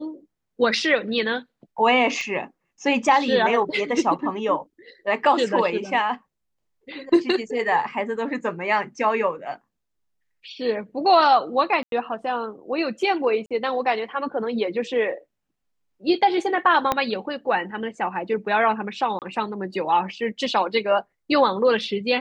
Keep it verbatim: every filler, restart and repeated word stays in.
我是，你呢？我也是，所以家里是啊，没有别的小朋友来告诉是的，是的，我一下，现在十几岁的孩子都是怎么样交友的。是。不过我感觉好像我有见过一些，但我感觉他们可能也就是一，但是现在爸爸妈妈也会管他们的小孩，就是不要让他们上网上那么久啊，是至少这个用网络的时间